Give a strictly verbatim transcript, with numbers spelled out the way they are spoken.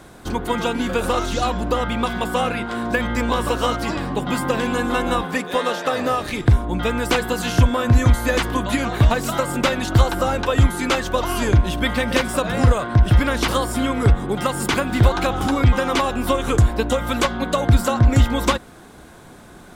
Schmuck von Gianni Versace, Abu Dhabi, mach Masari, lenkt den Maserati. Doch bis dahin ein langer Weg voller Steine, Achi. Und wenn es heißt, dass ich schon meine Jungs hier explodieren, heißt es, dass in deine Straße ein paar Jungs hineinspazieren. Ich bin kein Gangster, Bruder, ich bin ein Straßenjunge. Und lass es brennen wie Wodka pur in deiner Magensäure. Der Teufel lockt mit Auge, sagt mir, ich muss weiter.